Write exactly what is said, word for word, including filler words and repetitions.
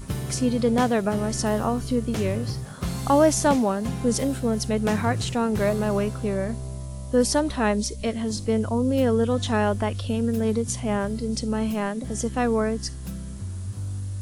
succeeded another by my side all through the years, always someone whose influence made my heart stronger and my way clearer, though sometimes it has been only a little child that came and laid its hand into my hand as if I were its